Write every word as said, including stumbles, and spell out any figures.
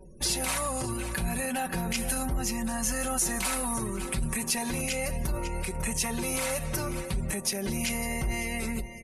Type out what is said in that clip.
करना कभी तो मुझे नजरों से दूर, किथे चलिए तू, किथे चलिए तू, किथे चलिए।